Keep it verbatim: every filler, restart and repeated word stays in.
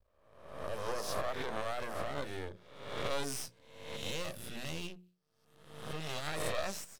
what's fucking right in front of you. Because, yeah, for me, I guess,